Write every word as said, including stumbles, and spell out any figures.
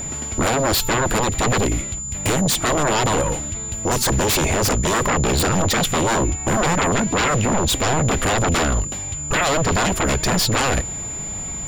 wireless phone connectivity, and speller audio. Mitsubishi has a vehicle designed just for you, no matter what road you're inspired to travel down. Hurry in today for a test drive.